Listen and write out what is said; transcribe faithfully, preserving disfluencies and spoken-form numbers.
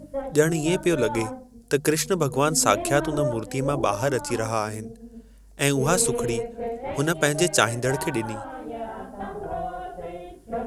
ॼण ईअं पियो लॻे त कृष्ण भॻवान साक्षात उन मूर्तीअ मां ॿाहिरि अची रहा आहिनि ऐं उहा सुखड़ी हुन पंहिंजे चाहींदड़ खे ॾिनी।